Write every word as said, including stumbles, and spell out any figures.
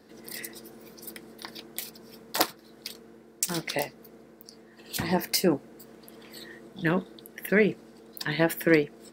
Okay, I have two. Nope, three. I have three.